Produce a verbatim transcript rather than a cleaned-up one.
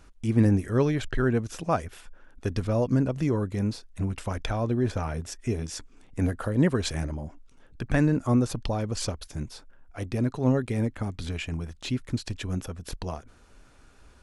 Even in the earliest period of its life, the development of the organs in which vitality resides is, in the carnivorous animal, dependent on the supply of a substance, identical in organic composition with the chief constituents of its blood.